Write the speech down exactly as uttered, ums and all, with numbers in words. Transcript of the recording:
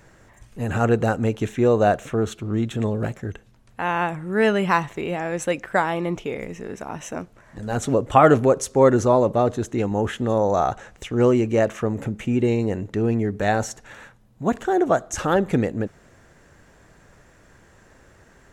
And how did that make you feel, that first regional record? Uh, really happy. I was like crying in tears. It was awesome. And that's what part of what sport is all about, just the emotional uh, thrill you get from competing and doing your best. What kind of a time commitment?